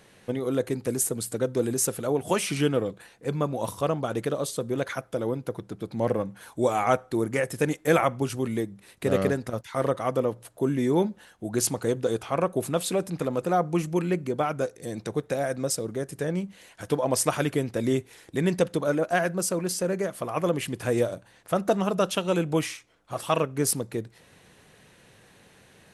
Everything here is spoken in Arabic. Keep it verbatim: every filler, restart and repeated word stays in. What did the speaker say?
من يقول لك انت لسه مستجد ولا لسه في الاول، خش جنرال. اما مؤخرا بعد كده اصلا بيقول لك حتى لو انت كنت بتتمرن وقعدت ورجعت تاني، العب بوش بول ليج. كده كده اه. انت هتحرك عضله في كل يوم، وجسمك هيبدا يتحرك. وفي نفس الوقت انت لما تلعب بوش بول ليج بعد انت كنت قاعد مثلا ورجعت تاني، هتبقى مصلحه ليك انت. ليه؟ لان انت بتبقى قاعد مثلا ولسه راجع، فالعضله مش متهيئه. فانت النهارده هتشغل البوش، هتحرك جسمك كده.